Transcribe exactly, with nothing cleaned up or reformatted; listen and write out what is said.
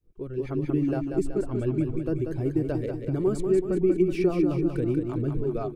और अल्हम्दुलिल्लाह इस पर अमल भी होता दिखाई देता है। नमाज प्लेट पर भी इंशाअल्लाह करीम अमल होगा।